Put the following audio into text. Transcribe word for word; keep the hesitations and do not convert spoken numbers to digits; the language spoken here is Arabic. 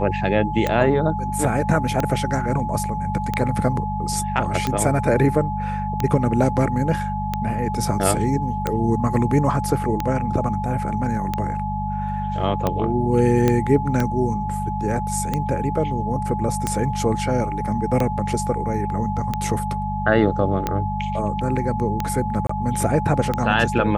والحاجات دي، ايوه. من ساعتها مش عارف اشجع غيرهم اصلا. انت بتتكلم في كام؟ حقك ستة وعشرين طبعا. سنه تقريبا. دي كنا بنلعب بايرن ميونخ نهائي اه. تسعة وتسعين ومغلوبين واحد صفر، والبايرن طبعا انت عارف المانيا والبايرن. اه طبعا. وجبنا جون في الدقيقه تسعين تقريبا، وجون في بلس تسعين سولشاير اللي كان بيدرب مانشستر قريب، لو انت كنت شفته. ايوه طبعا اه. اه ده اللي جاب وكسبنا بقى. من ساعتها بشجع ساعات مانشستر لما